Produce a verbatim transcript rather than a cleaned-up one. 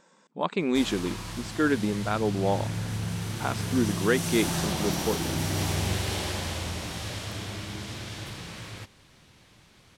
Walking leisurely, he skirted the embattled wall, passed through the great gates into the courtyard.